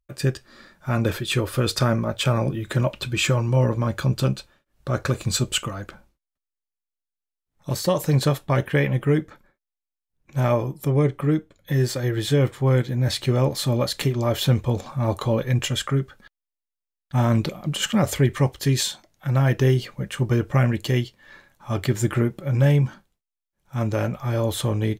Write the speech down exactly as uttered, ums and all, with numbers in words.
And if it's your first time on my channel, you can opt to be shown more of my content by clicking subscribe. I'll start things off by creating a group. Now the word group is a reserved word in S Q L, so let's keep life simple. I'll call it interest group. And I'm just going to have three properties: an I D, which will be the primary key. I'll give the group a name, and then I also need